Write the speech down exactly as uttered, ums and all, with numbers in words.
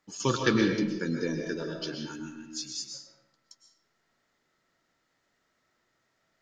fortemente dipendente dalla Germania nazista.